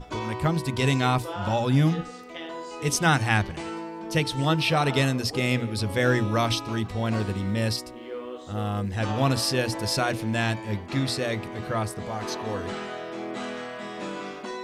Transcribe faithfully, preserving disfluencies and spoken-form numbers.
But when it comes to getting off volume, it's not happening. Takes one shot again in this game. It was a very rushed three-pointer that he missed. Um, had one assist. Aside from that, a goose egg across the box score.